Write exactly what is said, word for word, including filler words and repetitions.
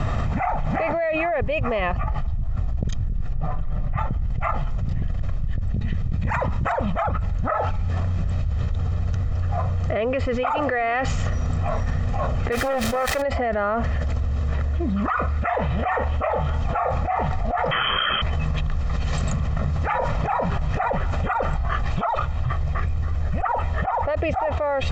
Big Rare, you're a big mouth. Angus is eating grass. Big Rare's working his head off. Puppy's the first.